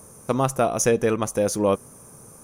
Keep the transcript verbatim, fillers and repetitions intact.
samasta asetelmasta ja sulla on